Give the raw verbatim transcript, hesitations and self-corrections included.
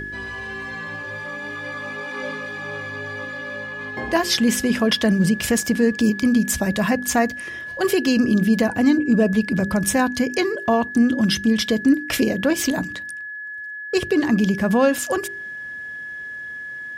Das Schleswig-Holstein Musikfestival geht in die zweite Halbzeit und wir geben Ihnen wieder einen Überblick über Konzerte in Orten und Spielstätten quer durchs Land. Ich bin Angelika Wolf und